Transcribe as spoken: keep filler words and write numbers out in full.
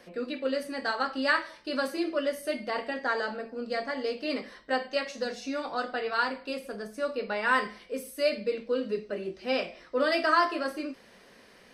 क्योंकि पुलिस ने दावा किया कि वसीम पुलिस से डरकर तालाब में कूद गया था, लेकिन प्रत्यक्षदर्शियों और परिवार के सदस्यों के बयान इससे बिल्कुल विपरीत है। उन्होंने कहा कि वसीम